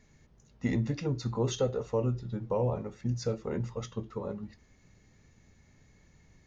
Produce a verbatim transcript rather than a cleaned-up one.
Die Entwicklung zur Großstadt erforderte den Bau einer Vielzahl von Infrastruktureinrichtungen.